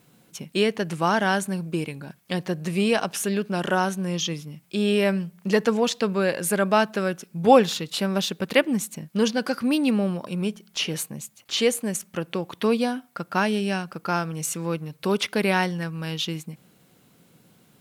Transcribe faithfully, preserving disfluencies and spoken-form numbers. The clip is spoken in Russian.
И это два разных берега. Это две абсолютно разные жизни. И для того, чтобы зарабатывать больше, чем ваши потребности, нужно как минимум иметь честность. Честность про то, кто я, какая я, какая у меня сегодня точка реальная в моей жизни.